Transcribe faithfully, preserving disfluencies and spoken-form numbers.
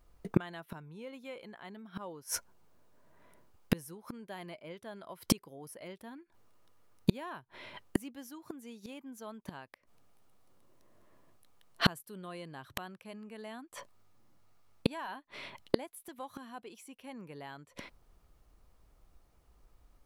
Mit meiner Familie in einem Haus. Besuchen deine Eltern oft die Großeltern? Ja, sie besuchen sie jeden Sonntag. Hast du neue Nachbarn kennengelernt? Ja, letzte Woche habe ich sie kennengelernt.